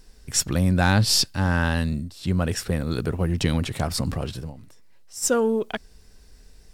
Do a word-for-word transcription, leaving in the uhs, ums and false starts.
explain that, and you might explain a little bit what you're doing with your capstone project at the moment. So